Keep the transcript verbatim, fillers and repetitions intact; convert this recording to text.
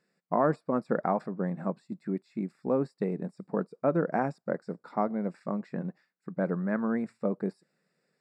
Our sponsor, AlphaBrain, helps you to achieve flow state and supports other aspects of cognitive function for better memory, focus,